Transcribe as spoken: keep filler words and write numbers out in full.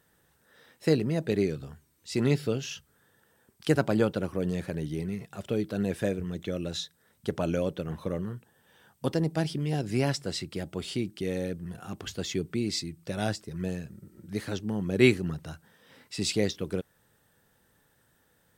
Θέλει μία περίοδο. Συνήθως και τα παλιότερα χρόνια είχαν γίνει, αυτό ήταν εφεύρημα κιόλας και παλαιότερων χρόνων, όταν υπάρχει μία διάσταση και αποχή και αποστασιοποίηση τεράστια, με διχασμό, με ρήγματα στη σχέση των κρατών.